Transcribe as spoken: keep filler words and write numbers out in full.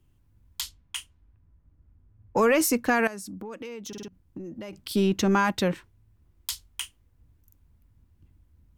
O resi karas boɗeejum ɗakki tumatur.